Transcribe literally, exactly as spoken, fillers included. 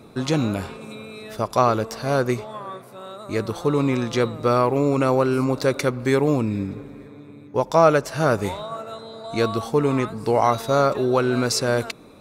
الجنة، فقالت هذه يدخلني الجبارون والمتكبرون، وقالت هذه يدخلني الضعفاء والمساكين.